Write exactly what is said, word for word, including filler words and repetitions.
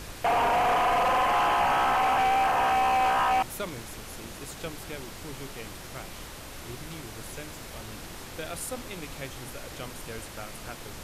In some instances, this jump scare will cause your game to crash, leaving you with a sense of unease. There are some indications that a jump scare is about to happen,